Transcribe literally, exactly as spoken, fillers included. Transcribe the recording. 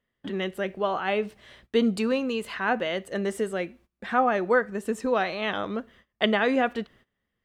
And it's like, well, I've been doing these habits and this is like how I work. This is who I am. And now you have to